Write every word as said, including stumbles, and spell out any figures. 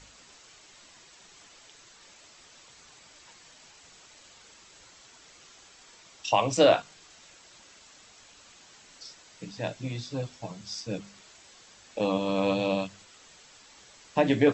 黄色，等一下，绿色、黄色，呃，它有没有